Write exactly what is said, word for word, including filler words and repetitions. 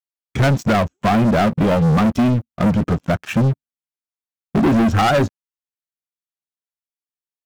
Canst thou find out the Almighty unto perfection? It is as high as